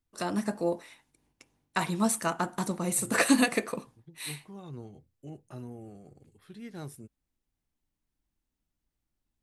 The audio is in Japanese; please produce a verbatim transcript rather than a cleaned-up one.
か、なんかこう、ありますか？あ、アドバイスとか、なんかこう。ぼ僕はあの、お、あの、フリーランス